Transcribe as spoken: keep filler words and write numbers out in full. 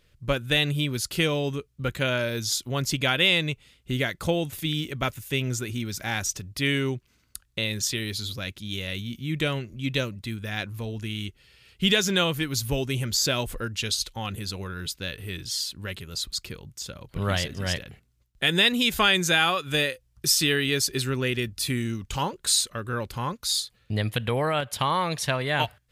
but then he was killed because once he got in, he got cold feet about the things that he was asked to do. And Sirius was like, yeah, you, you don't you don't do that, Voldy. He doesn't know if it was Voldy himself or just on his orders that his Regulus was killed. So, but right, he says right. he's dead. And then he finds out that Sirius is related to Tonks, our girl Tonks. Nymphadora Tonks, hell yeah.